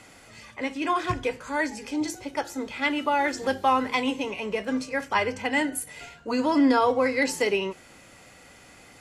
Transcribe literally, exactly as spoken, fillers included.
And if you don't have gift cards, you can just pick up some candy bars, lip balm, anything, and give them to your flight attendants. We will know where you're sitting.